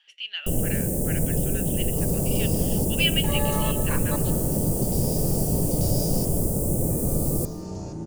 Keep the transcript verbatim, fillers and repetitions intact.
destinado para para personas en esa condición. Obviamente que si tratamos